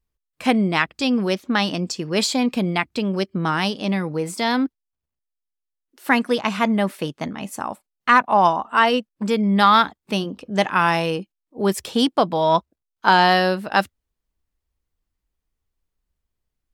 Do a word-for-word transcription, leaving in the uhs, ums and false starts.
connecting with my intuition, connecting with my inner wisdom, frankly, I had no faith in myself at all. I did not think that I was capable of, of